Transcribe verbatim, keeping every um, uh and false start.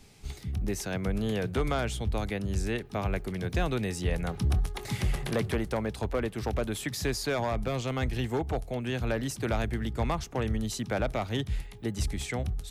Des cérémonies d'hommage sont organisées par la communauté indonésienne. L'actualité en métropole est toujours pas de successeur à Benjamin Griveaux pour conduire la liste La République En Marche pour les municipales à Paris. Les discussions